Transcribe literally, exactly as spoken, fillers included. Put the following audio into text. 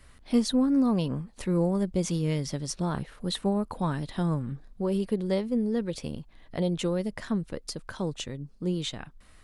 His one longing through all the busy years of his life was for a quiet home, where he could live in liberty and enjoy the comforts of cultured leisure.